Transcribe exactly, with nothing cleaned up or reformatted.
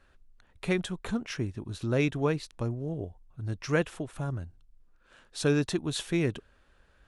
came to a country that was laid waste by war and a dreadful famine, so that it was feared